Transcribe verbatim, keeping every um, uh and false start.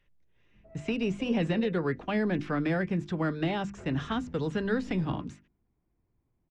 The C D C has ended a requirement for Americans to wear masks in hospitals and nursing homes.